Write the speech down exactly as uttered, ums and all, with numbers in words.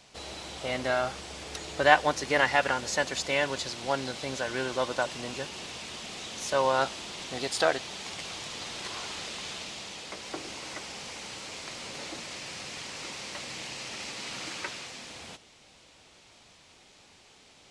And uh, for that, once again, I have it on the center stand, which is one of the things I really love about the Ninja. So, uh, we'll get started.